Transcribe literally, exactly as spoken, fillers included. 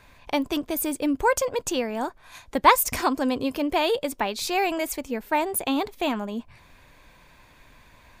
and think this is important material, the best compliment you can pay is by sharing this with your friends and family.